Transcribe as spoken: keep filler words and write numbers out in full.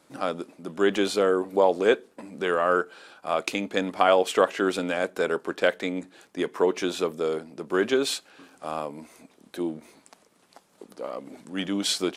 Uh, the, the bridges are well lit. There are uh, kingpin pile structures in that that are protecting the approaches of the, the bridges um, to um, reduce the